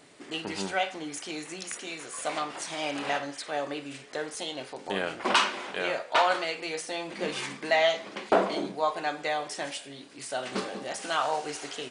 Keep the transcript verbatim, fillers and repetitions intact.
They mm-hmm. distracting these kids. These kids, some of them ten, eleven, twelve, maybe thirteen in football. Yeah. Yeah. They're automatically assume because you're black and you're walking up downtown street, you're selling drugs. That's not always the case.